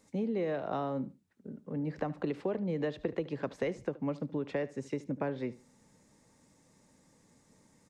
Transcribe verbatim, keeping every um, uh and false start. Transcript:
Или у них там в Калифорнии даже при таких обстоятельствах можно, получается, сесть на пожизненно.